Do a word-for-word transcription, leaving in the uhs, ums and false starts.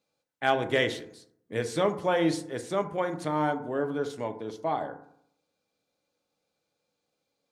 allegations. At some place, at some point in time, wherever there's smoke, there's fire.